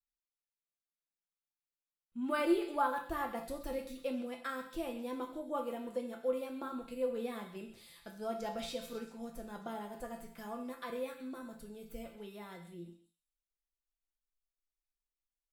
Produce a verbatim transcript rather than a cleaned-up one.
Mweri wa gatandatu tariki imwe a Kenya makugwagira muthenya uria mamukire wiyathi thutha njamba cia bururi kuhotana bara gatagati kao na aria mamatunyite wiyathi.